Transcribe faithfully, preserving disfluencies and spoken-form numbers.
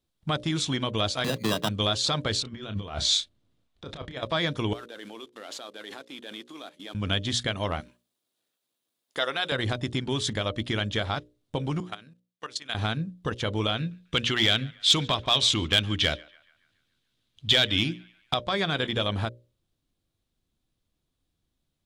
Matius lima belas ayat delapan belas sampai sembilan belas. Tetapi apa yang keluar dari mulut berasal dari hati, dan itulah yang menajiskan orang. Karena dari hati timbul segala pikiran jahat, pembunuhan, perzinahan, percabulan, pencurian, sumpah palsu, dan hujat. Jadi, apa yang ada di dalam hati